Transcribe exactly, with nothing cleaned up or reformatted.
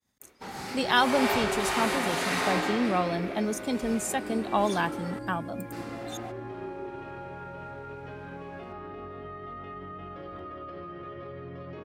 The album features compositions by Gene Roland and was Kinton's second all-Latin album.